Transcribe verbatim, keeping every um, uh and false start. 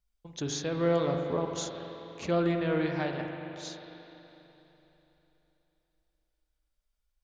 home to several of Rome's culinary highlights.